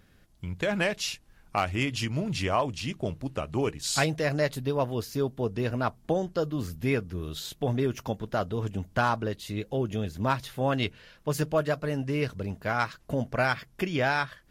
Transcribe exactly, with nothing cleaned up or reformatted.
Internet, a rede mundial de computadores. A internet deu a você o poder na ponta dos dedos. Por meio de computador, de um tablet ou de um smartphone, você pode aprender, brincar, comprar, criar